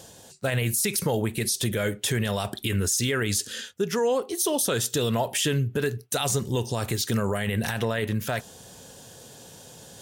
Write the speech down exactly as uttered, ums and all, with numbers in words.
They need six more wickets to go two nil up in the series. The draw, it's also still an option, but it doesn't look like it's going to rain in Adelaide. In fact,